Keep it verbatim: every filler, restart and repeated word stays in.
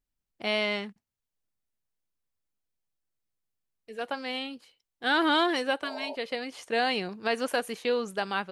É, exatamente. Aham, exatamente. Achei muito estranho. Mas você assistiu os da Marvel